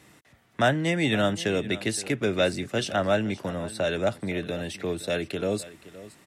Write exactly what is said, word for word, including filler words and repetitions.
من نمیدونم چرا به کسی که به وظیفه‌ش عمل میکنه و سر وقت میره دانشگاه و سر کلاس